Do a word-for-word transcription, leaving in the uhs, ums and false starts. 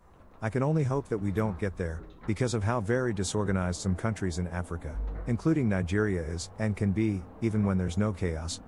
I can only hope that we don't get there, because of how very disorganized some countries in Africa, including Nigeria, is, and can be, even when there's no chaos.